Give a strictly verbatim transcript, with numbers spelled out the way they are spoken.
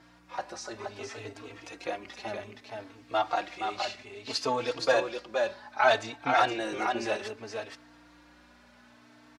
حتى الصيدلية فيها متكامل كامل كامل ما قال في ايش مستوى الإقبال عادي عن مزالف